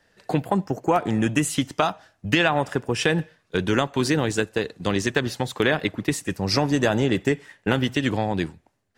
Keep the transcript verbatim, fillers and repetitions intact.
comprendre pourquoi il ne décide pas, dès la rentrée prochaine, de l'imposer dans les, atta- dans les établissements scolaires. Écoutez, c'était en janvier dernier, il était l'invité du grand rendez-vous.